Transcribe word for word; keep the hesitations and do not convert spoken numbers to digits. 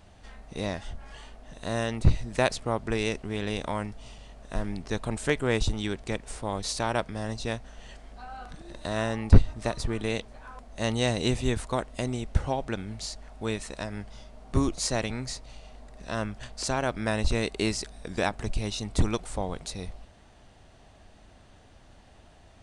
Yeah, and that's probably it really on um, the configuration you would get for Startup Manager, and that's really it. And yeah, if you've got any problems with um, boot settings, um, Startup Manager is the application to look forward to.